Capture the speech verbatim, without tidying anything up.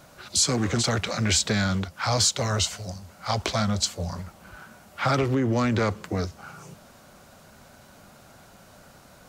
so we can start to understand how stars form, how planets form. How did we wind up with